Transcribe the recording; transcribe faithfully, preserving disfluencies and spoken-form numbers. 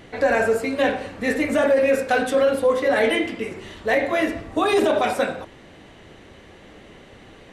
As a singer, these things are various cultural, social identities. Likewise, who is the person?